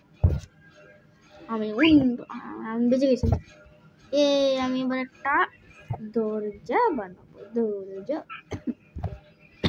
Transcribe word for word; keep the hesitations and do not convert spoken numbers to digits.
আমি আমি বেঁচে গেছি। এ আমি এবার একটা দরজা বানাবো, দরজা।